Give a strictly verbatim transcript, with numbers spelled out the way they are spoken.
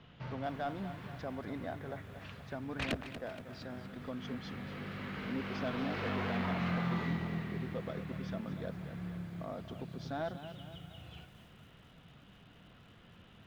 hitungan kami jamur ini adalah jamur yang tidak bisa dikonsumsi. Ini besarnya dari tanah seperti ini. Jadi Bapak Ibu bisa melihat uh, cukup besar.